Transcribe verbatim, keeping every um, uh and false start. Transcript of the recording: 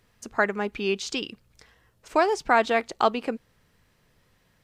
as a part of my PhD. For this project, I'll be comparing